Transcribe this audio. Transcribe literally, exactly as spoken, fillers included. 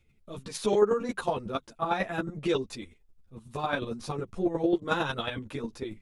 Of disorderly conduct I am guilty. Of violence on a poor old man I am guilty.